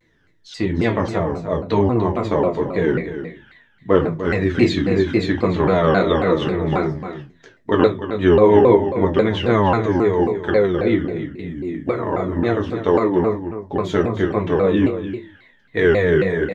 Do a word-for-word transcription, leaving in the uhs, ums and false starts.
Sí, me ha pasado, a todo el mundo ha pasado, porque, bueno, es difícil, es difícil controlar las relaciones humanas. Bueno, yo, como te mencionaba antes, yo creo en la Biblia, y, y, bueno, a mí me ha resultado algo conservar que controlar allí. Eh,